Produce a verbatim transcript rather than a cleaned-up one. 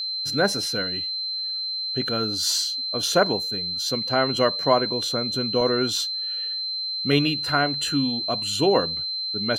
is necessary because of several things. Sometimes our prodigal sons and daughters may need time to absorb the message